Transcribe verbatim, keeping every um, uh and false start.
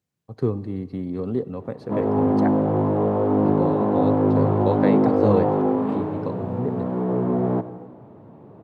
Ờ, thường thì thì huấn luyện nó phải sẽ phải có chặng, nó có có, kiểu, có cái cạc giờ ấy, thì thì cậu mới huấn luyện được.